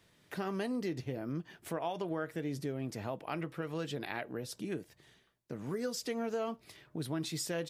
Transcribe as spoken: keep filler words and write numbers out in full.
commended him for all the work that he's doing to help underprivileged and at-risk youth. The real stinger, though, was when she said